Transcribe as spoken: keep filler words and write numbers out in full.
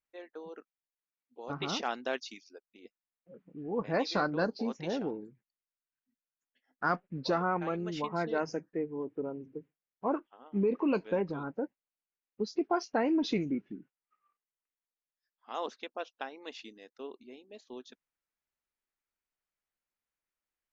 Door हाँ बहुत ही हाँ, शानदार चीज लगती है। वो है एनीवेयर डोर शानदार चीज बहुत ही है वो। शानदार। आप और जहाँ मन टाइम मशीन वहां से। जा सकते हो तुरंत। और हाँ मेरे को लगता है बिल्कुल। जहां तक उसके पास टाइम मशीन भी थी। हाँ उसके पास टाइम मशीन है, तो यही मैं सोच